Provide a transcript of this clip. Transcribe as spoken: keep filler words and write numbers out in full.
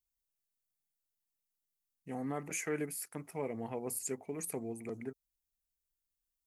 Ya onlarda şöyle bir sıkıntı var ama hava sıcak olursa bozulabilir.